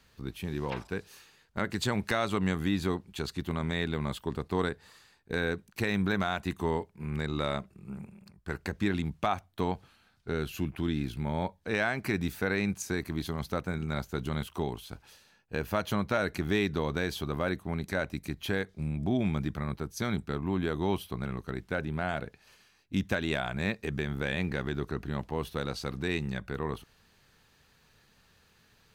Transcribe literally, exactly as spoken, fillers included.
decine di volte, anche c'è un caso, a mio avviso, ci ha scritto una mail un ascoltatore eh, che è emblematico nella, per capire l'impatto eh, sul turismo e anche le differenze che vi sono state nella stagione scorsa. Eh, faccio notare che vedo adesso da vari comunicati che c'è un boom di prenotazioni per luglio e agosto nelle località di mare italiane, e ben venga, vedo che al primo posto è la Sardegna, per ora